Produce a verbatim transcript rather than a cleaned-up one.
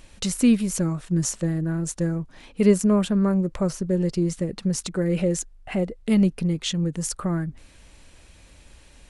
Deceive yourself, Miss Van Arsdale. It is not among the possibilities that Mister Grey has had any connection with this crime.